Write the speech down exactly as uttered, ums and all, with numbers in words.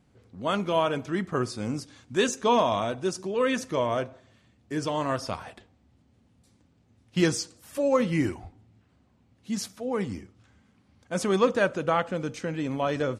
One God in three persons. This God, this glorious God, is on our side. He is for you. He's for you. And so we looked at the doctrine of the Trinity in light of